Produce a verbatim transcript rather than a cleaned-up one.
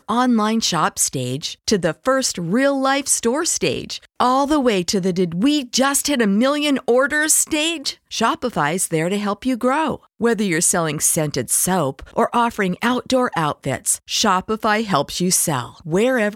online shop stage to the first real-life store stage, all the way to the did we just hit a million orders stage. Shopify's there to help you grow. Whether you're selling scented soap or offering outdoor outfits, Shopify helps you sell. Wherever